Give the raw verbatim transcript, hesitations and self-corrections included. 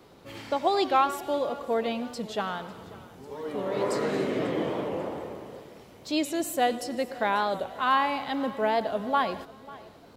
The Holy Gospel according to John. Glory to you. Jesus said to the crowd, "I am the bread of life.